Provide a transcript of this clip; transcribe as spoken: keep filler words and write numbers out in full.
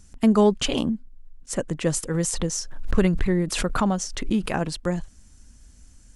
"And gold chain," said the just Aristides, putting periods for commas to eke out his breath.